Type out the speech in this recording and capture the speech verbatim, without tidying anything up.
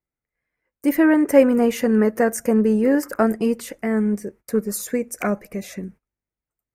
Different termination methods can be used on each end to the suite application.